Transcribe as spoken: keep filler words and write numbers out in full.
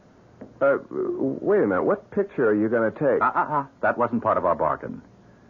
Uh, wait a minute. What picture are you going to take? Uh-uh. That wasn't part of our bargain.